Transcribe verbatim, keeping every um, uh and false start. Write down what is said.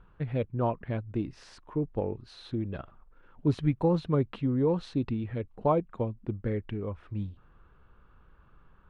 I had not had these scruples sooner was because my curiosity had quite got the better of me.